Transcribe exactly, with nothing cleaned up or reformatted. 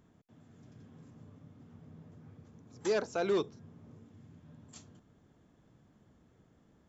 сбер салют